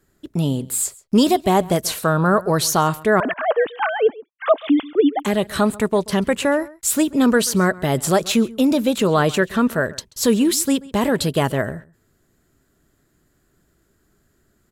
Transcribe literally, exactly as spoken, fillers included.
needs. Need a bed that's firmer or softer on at a comfortable temperature? Sleep Number smart beds let you individualize your comfort, so you sleep better together.